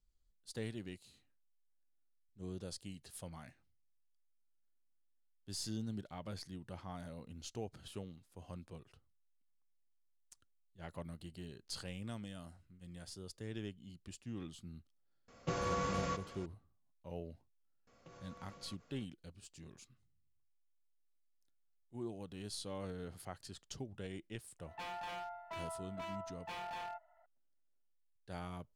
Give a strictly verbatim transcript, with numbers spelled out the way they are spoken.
stadigvæk noget, der er sket for mig. Ved siden af mit arbejdsliv, der har jeg jo en stor passion for håndbold. Jeg er godt nok ikke træner mere, men jeg sidder stadigvæk i bestyrelsen af en håndboldklub og er en aktiv del af bestyrelsen. Udover det, så øh, faktisk to dage efter jeg havde fået mit nye job, der